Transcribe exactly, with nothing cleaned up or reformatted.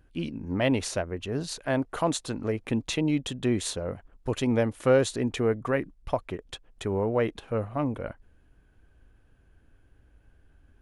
eaten many savages, and constantly continued to do so, putting them first into a great pocket to await her hunger.